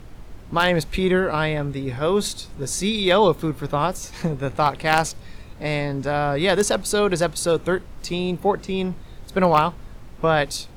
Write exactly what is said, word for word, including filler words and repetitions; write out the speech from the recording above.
My name is Peter. I am the host, the C E O of Food for Thoughts, the Thoughtcast. And uh, yeah, this episode is episode thirteen, fourteen. It's been a while, but